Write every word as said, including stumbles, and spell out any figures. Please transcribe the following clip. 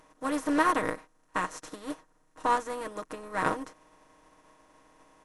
"What is the matter?" asked he, pausing and looking round.